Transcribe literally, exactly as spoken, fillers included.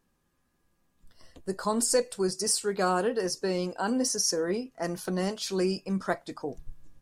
The concept was disregarded as being unnecessary and financially impractical.